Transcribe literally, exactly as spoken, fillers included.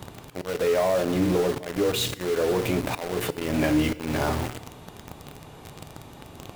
where they are in you, Lord, by your Spirit are working powerfully in them even now.